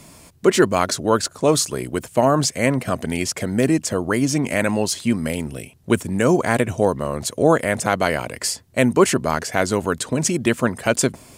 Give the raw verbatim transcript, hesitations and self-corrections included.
ButcherBox works closely with farms and companies committed to raising animals humanely, with no added hormones or antibiotics. And ButcherBox has over twenty different cuts of